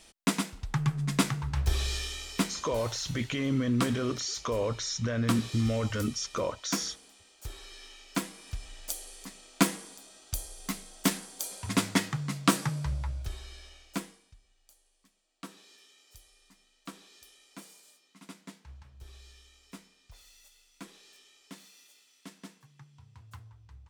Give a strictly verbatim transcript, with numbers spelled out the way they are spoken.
Scots became in Middle Scots, then in Modern Scots.